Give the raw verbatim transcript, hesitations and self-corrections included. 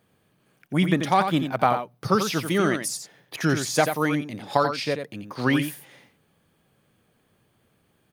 We've been talking about perseverance through suffering and hardship and grief.